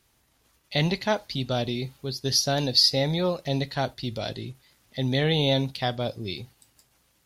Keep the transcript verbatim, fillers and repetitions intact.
Endicott Peabody was the son of Samuel Endicott Peabody and Mary Ann Cabot Lee.